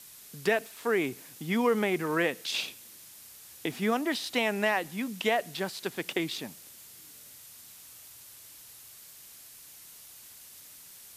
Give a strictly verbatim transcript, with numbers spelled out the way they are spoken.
debt-free. You were made rich. If you understand that, you get justification.